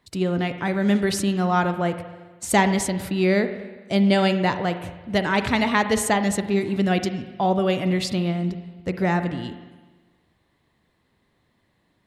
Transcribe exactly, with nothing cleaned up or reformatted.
deal. And I, I remember seeing a lot of like sadness and fear, and knowing that like, then I kind of had this sadness and fear, even though I didn't all the way understand the gravity.